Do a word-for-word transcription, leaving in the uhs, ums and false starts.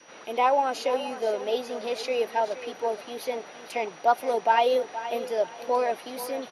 And I want to show you the amazing history of how the people of Houston turned Buffalo Bayou into the Port of Houston.